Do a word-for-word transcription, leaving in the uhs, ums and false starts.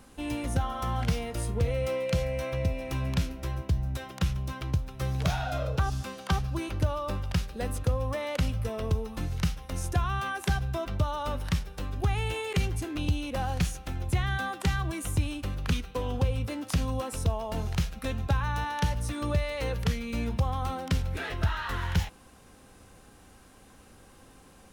He's on its way. Whoa. Up, up we go. Let's go, ready, go. Stars up above, waiting to meet us. Down, down we see people waving to us all. Goodbye to everyone. Goodbye.